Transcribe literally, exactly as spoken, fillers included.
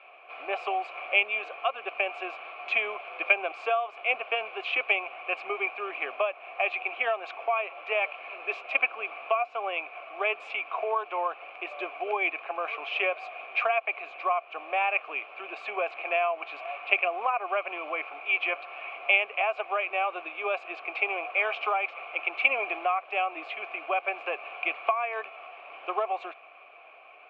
missiles, and use other defenses to defend themselves and defend the shipping that's moving through here. But as you can hear on this quiet deck, this typically bustling Red Sea corridor is devoid of commercial ships. Traffic has dropped dramatically through the Suez Canal, which has taken a lot of revenue away from Egypt. And as of right now, the U S is continuing airstrikes and continuing to knock down these Houthi weapons that get fired. The rebels are